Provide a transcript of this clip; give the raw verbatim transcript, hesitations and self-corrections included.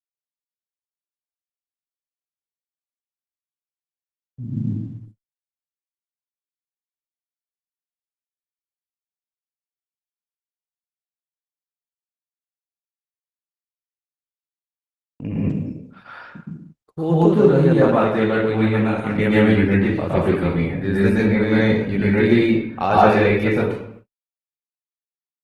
हम्म। हो तो रही है बातें, बट वही है ना, इंडिया में यूनिटी काफी कमी है। जिस दिन में यूनिटी आ जाएगी सब